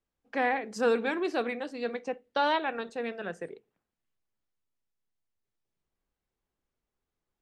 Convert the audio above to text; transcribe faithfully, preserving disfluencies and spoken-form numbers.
Que se durmieron mis sobrinos y yo me eché toda la noche viendo la serie.